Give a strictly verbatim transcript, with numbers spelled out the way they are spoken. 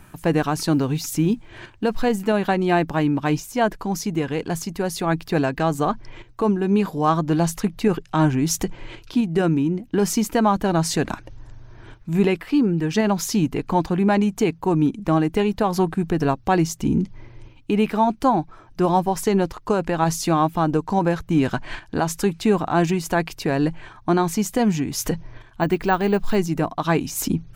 Fédération de Russie, le président iranien Ebrahim Raïssi a considéré la situation actuelle à Gaza comme le miroir de la structure injuste qui domine le système international. Vu les crimes de génocide et contre l'humanité commis dans les territoires occupés de la Palestine, il est grand temps de renforcer notre coopération afin de convertir la structure injuste actuelle en un système juste, a déclaré le président Raïssi.